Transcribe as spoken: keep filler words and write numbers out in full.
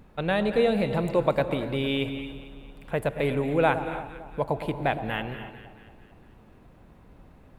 ตอนหน้านี้ก็ยังเห็นทำตัวปกติดีใครจะไปรู้ล่ะว่าเขาคิดแบบนั้น